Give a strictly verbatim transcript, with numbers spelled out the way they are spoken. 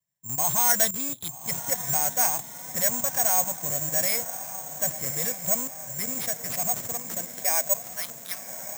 महाडजी इत्यस्य भ्राता त्र्यम्बकराव पुरन्दरे तस्य विरुद्धं विंशतिसहस्रं संख्याकं सैन्यं